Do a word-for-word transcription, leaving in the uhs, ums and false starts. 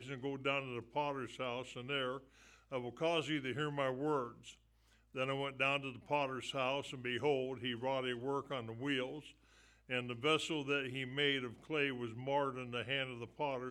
and go down to the potter's house, and there I will cause thee to hear my words. Then I went down to the potter's house, and behold, he wrought a work on the wheels, and the vessel that he made of clay was marred in the hand of the potter,